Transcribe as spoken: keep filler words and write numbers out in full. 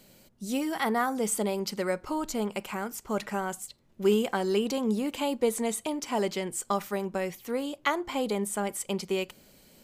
You are now listening to the Reporting Accounts podcast. We are leading U K business intelligence, offering both free and paid insights into the